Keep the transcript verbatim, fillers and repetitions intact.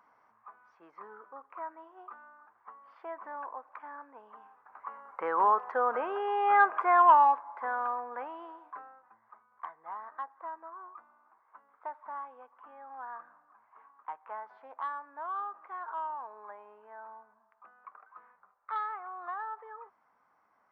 静かに静かに手を取り手を取りあなたのささやきはアカシアの香りよ